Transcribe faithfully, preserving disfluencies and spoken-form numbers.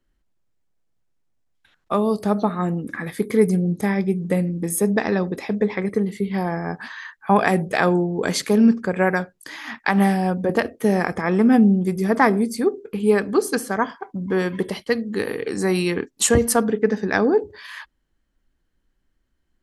اه طبعا، على فكرة دي ممتعة جدا، بالذات بقى لو بتحب الحاجات اللي فيها عقد أو أشكال متكررة. أنا بدأت أتعلمها من فيديوهات على اليوتيوب. هي بص الصراحة ب- بتحتاج زي شوية صبر كده في الأول.